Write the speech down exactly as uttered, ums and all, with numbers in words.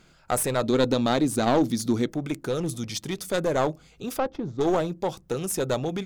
A senadora Damares Alves, do Republicanos do Distrito Federal, enfatizou a importância da mobilização